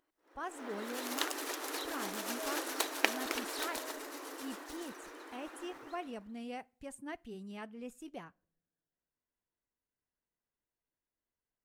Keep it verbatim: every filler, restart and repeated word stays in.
позволил нам, праведникам, написать и петь эти хвалебные песнопения для себя.